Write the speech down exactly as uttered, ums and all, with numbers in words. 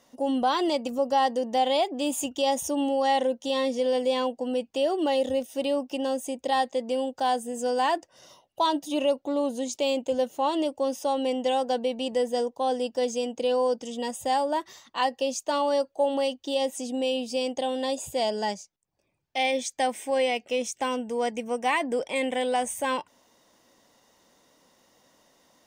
Kumbane, advogado da rede, disse que assume o erro que Ângela Leão cometeu, mas referiu que não se trata de um caso isolado. Quantos reclusos têm telefone e consomem droga, bebidas alcoólicas, entre outros, na cela? A questão é como é que esses meios entram nas celas. Esta foi a questão do advogado em relação